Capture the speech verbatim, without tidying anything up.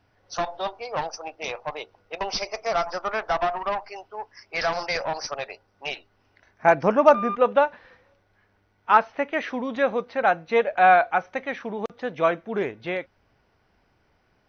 সব দলকেই অংশ নিতে হবে এবং সেক্ষেত্রে রাজ্য দলের দাবানুরাও কিন্তু এই রাউন্ডে অংশ নেবে। নীল। হ্যাঁ, ধন্যবাদ বিপ্লব দা। আজ থেকে শুরু যে হচ্ছে রাজ্যের আজ থেকে শুরু হচ্ছে জয়পুরে যে